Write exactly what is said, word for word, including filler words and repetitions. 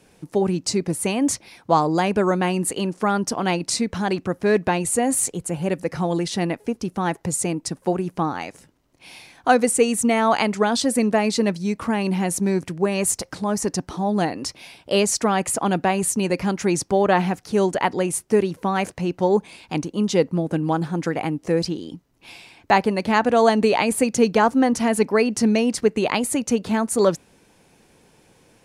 forty-two percent. While Labor remains in front on a two-party preferred basis, it's ahead of the coalition at fifty-five percent to forty-five. Overseas now, and Russia's invasion of Ukraine has moved west, closer to Poland. Airstrikes on a base near the country's border have killed at least thirty-five people and injured more than one hundred thirty. Back in the capital, and the A C T government has agreed to meet with the A C T Council of